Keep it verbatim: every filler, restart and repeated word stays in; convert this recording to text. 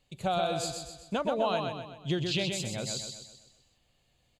Because, number one, you're jinxing us.